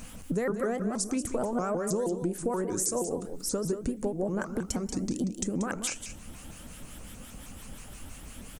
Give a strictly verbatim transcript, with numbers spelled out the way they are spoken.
Their bread must be twelve hours old before it is sold, so that people will not be tempted to eat too much.